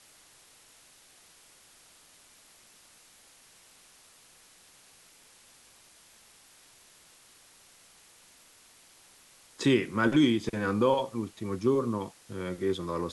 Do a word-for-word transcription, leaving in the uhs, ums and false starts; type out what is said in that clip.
Sì, ma lui se ne andò l'ultimo giorno eh, che io sono andato allo